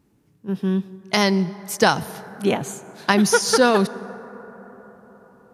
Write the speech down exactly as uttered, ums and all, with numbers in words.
Mm-hmm. And stuff. Yes. I'm so